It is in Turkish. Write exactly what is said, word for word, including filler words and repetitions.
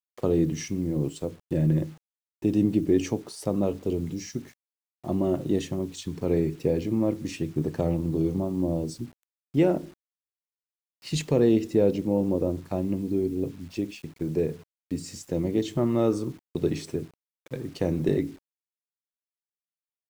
parayı düşünmüyor olsam. Yani dediğim gibi çok standartlarım düşük ama yaşamak için paraya ihtiyacım var. Bir şekilde karnımı doyurmam lazım. Ya hiç paraya ihtiyacım olmadan karnımı doyurabilecek şekilde bir sisteme geçmem lazım. Bu da işte kendi